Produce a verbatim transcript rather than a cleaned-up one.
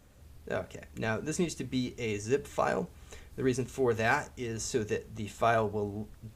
Okay, now this needs to be a zip file. The reason for that is so that the file will